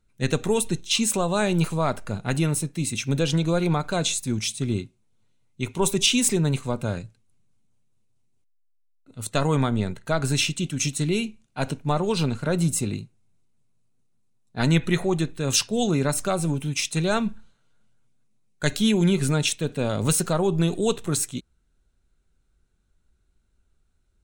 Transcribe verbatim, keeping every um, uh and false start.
Это просто числовая нехватка, одиннадцать тысяч. Мы даже не говорим о качестве учителей. Их просто численно не хватает. Второй момент. Как защитить учителей от отмороженных родителей? Они приходят в школы и рассказывают учителям, какие у них, значит, это высокородные отпрыски.